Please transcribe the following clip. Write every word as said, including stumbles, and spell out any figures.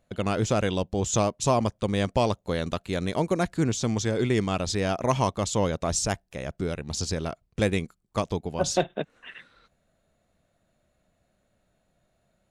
aikana Ysärin lopussa saamattomien palkkojen takia, niin onko näkynyt semmoisia ylimääräisiä rahakasoja tai säkkejä pyörimässä siellä Pledin katukuvassa?